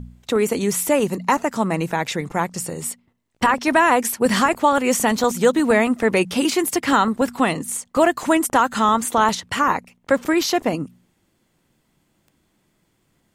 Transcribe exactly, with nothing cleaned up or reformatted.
that use safe and ethical manufacturing practices. Pack your bags with high-quality essentials you'll be wearing for vacations to come with Quince. Go to quince dot com slash pack for free shipping